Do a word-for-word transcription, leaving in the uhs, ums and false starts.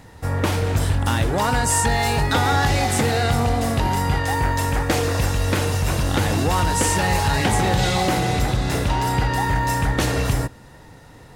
I wanna say I do. I wanna say I do.